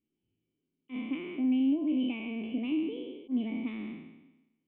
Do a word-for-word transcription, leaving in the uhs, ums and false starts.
Una mobilitat clàssic universal.